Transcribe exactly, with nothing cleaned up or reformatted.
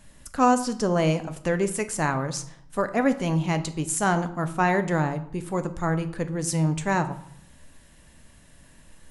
This caused a delay of thirty-six hours, for everything had to be sun or fire dried before the party could resume travel.